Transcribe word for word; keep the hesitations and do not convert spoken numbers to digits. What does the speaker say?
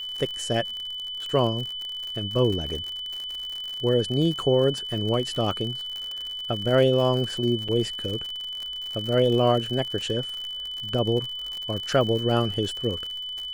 thick-set, strong, and bow-legged. Wears knee cords and white stockings, a very long-sleeved waistcoat, a very large neckerchief, doubled or trebled round his throat,